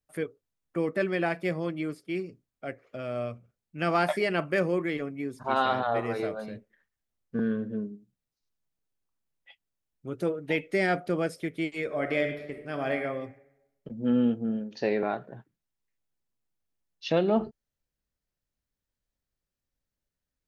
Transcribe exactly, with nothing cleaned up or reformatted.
Total मिला के हो न्यूज की नवासी या नब्बे हो गई हो न्यूज की हाँ, मेरे हिसाब से। हम्म वो तो देखते हैं अब तो बस, क्योंकि ओडीआई में कितना मारेगा वो। हम्म हम्म सही बात है। चलो